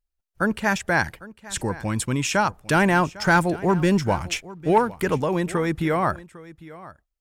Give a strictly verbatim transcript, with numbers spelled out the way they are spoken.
Earn cash back, Earn cash score back. points when you shop, dine out, travel, or binge watch, or get a low intro A P R.